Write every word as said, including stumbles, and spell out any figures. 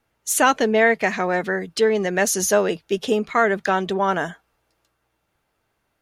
South America, however, during the Mesozoic became part of Gondwana.